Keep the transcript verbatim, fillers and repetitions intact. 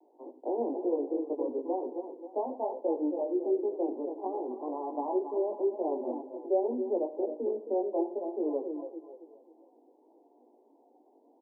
And irresistible defense. Sulfite sodium thirty-three percent with time on all body care and candle. Then get a fifteen trim brush of tulips.